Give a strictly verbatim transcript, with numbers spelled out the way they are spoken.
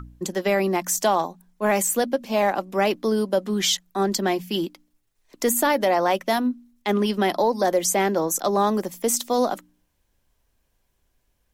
to the very next stall, where I slip a pair of bright blue babouches onto my feet, decide that I like them, and leave my old leather sandals along with a fistful of